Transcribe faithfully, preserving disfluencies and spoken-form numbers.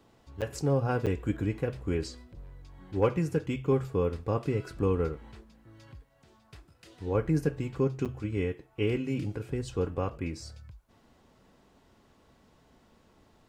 Let's now have a quick recap quiz. What is the T-code for Puppy Explorer? What is the T-code to create A L E interface for Bappies?